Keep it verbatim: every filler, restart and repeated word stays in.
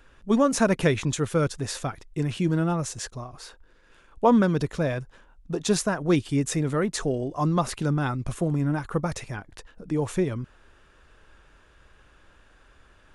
We once had occasion to refer to this fact in a human analysis class. One member declared that just that week he had seen a very tall, unmuscular man performing an acrobatic act at the Orpheum.